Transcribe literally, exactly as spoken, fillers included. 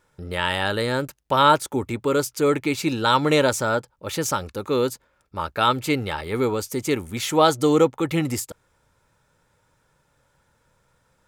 न्यायालयांत पांच कोटी परस चड केशी लांबणेर आसात अशें सांगतकच म्हाका आमचे न्यायवेवस्थेचेर विश्वास दवरप कठीण दिसता.